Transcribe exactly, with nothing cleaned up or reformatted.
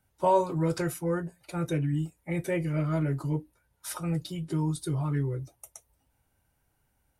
Paul Rutherford, quant à lui, intégrera le groupe Frankie Goes to Hollywood.